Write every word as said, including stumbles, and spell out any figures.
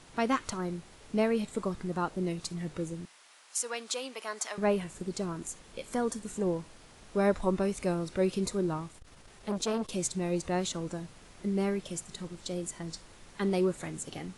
By that time, Mary had forgotten about the note in her bosom, so when Jane began to array her for the dance, it fell to the floor, whereupon both girls broke into a laugh, and Jane kissed Mary's bare shoulder, and Mary kissed the top of Jane's head, and they were friends again.